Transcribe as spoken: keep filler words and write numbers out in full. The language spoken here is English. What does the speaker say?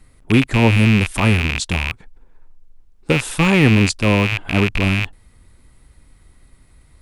We call him the fireman's dog." "The fireman's dog," I replied.